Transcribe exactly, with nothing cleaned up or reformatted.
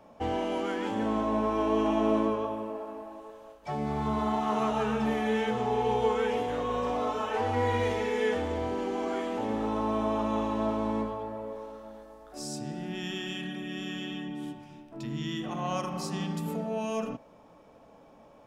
Selig, die arm sind vor